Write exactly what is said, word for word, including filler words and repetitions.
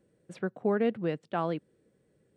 is recorded with Dolly